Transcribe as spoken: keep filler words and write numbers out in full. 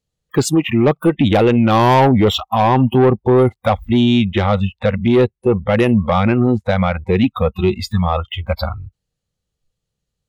قسمٕچ لۄکٕٹ یلہٕ ناو یۄس عام طور پٲٹھۍ تفریح، جہازٕچ تربیت تہٕ بڑٮ۪ن بانن ہٕنٛز تیماردٲری خٲطرٕ استعمال چھِ گژھان۔